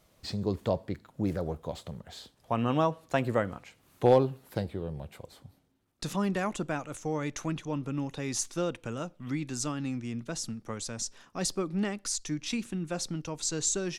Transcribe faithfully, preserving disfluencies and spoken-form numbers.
single topic with our customers. Juan Manuel, thank you very much. Paul, thank you very much also. To find out about Afore twenty-one Banorte's third pillar, redesigning the investment process, I spoke next to Chief Investment Officer Sergio